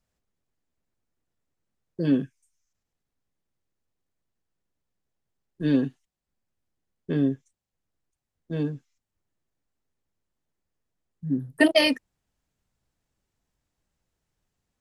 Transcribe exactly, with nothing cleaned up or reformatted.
응, 응, 응, 응, 응. 근데